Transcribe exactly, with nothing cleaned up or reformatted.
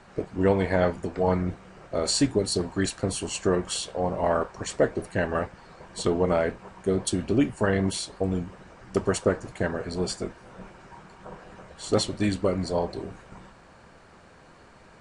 but we only have the one uh, sequence of grease pencil strokes on our perspective camera. So when I go to delete frames, only the perspective camera is listed. So that's what these buttons all do.